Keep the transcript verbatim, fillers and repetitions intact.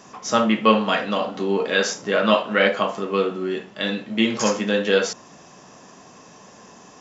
some people might not do as they are not very comfortable to do it, and being confident just